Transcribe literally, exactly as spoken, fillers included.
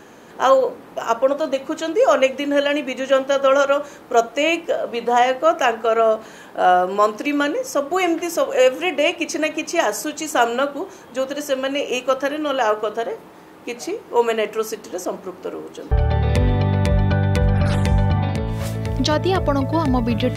आपण तो देखुचंदी अनेक दिन हेलानी बिजु जनता दलर प्रत्येक विधायक तांकर मंत्री माने सबु एमती सब एवरी डे किछि ना किछि आसुची सामना को जोतरे से माने ए कथारे नले आ कथारे किछि वुमेन एट्रोसिटी रे संपृक्त रहउचन। जदि आपनको हम वीडियो